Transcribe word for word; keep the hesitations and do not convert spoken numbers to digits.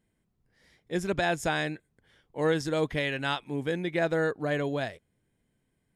Is it a bad sign, or is it okay to not move in together right away?